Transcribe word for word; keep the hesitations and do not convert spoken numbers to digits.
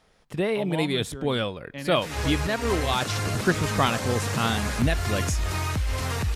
Today, I'm going to give you a spoiler alert. So, if you've never watched Christmas Chronicles on Netflix,